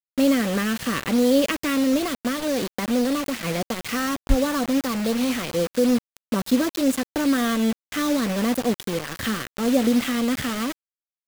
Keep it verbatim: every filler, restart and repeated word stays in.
ไม่นานมากค่ะอันนี้อาการมันไม่หนักมากเลยอีกแป๊บนึงก็น่าจะหายแล้วแต่ถ้าเพราะว่าเราต้องการเร่งให้หายเร็วขึ้นหมอคิดว่ากินสักประมาณห้าวันก็น่าจะโอเคแล้วค่ะก็อย่าลืมทานนะคะ